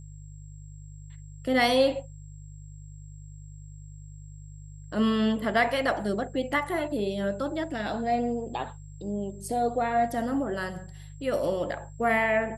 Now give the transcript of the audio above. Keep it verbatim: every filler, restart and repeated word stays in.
Cái đấy ừm, thật ra cái động từ bất quy tắc ấy, thì ờ, tốt nhất là ông nên đọc ừm, sơ qua cho nó một lần. Ví dụ đọc qua